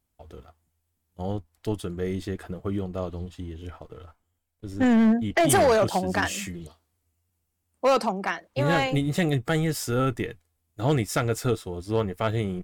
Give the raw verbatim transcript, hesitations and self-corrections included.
好的啦，然后多准备一些可能会用到的东西也是好的啦。就是以避免不时之需嘛。我有同感，因为你你像你半夜十二点，然后你上个厕所之后，你发现你